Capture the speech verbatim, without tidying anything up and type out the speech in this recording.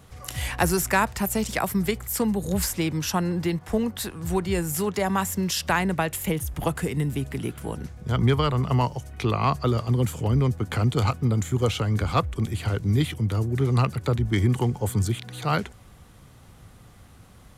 Also es gab tatsächlich auf dem Weg zum Berufsleben schon den Punkt, wo dir so dermaßen Steine, bald Felsbröcke in den Weg gelegt wurden? Ja, mir war dann einmal auch klar, alle anderen Freunde und Bekannte hatten dann Führerschein gehabt und ich halt nicht. Und da wurde dann halt da die Behinderung offensichtlich halt.